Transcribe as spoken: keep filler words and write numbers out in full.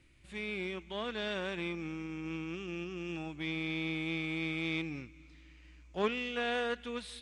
في ضلال مبين قل لا تسألون